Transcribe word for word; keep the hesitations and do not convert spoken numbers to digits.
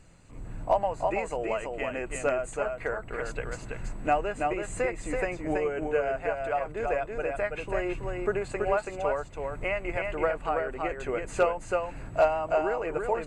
Almost, Almost diesel-like, diesel-like in its, in its uh, torque characteristics. characteristics. Now this now, V six you think would uh, have to outdo that, but it's actually producing, producing less torque, torque, and you have and to rev higher to get to it. So, so um, uh, really, the force